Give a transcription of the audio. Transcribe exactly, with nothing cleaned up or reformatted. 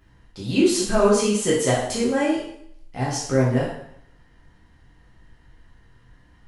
"Do you suppose he sits up too late?" asked Brenda.